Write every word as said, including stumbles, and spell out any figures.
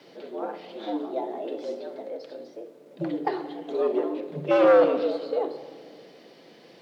Moi, il y a un S, il y a un S comme c'est. Très bien. Et...